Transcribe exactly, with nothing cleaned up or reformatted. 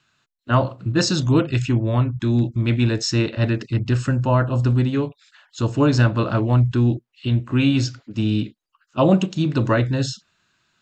Now, this is good if you want to maybe, let's say, edit a different part of the video. So for example, I want to increase the, I want to keep the brightness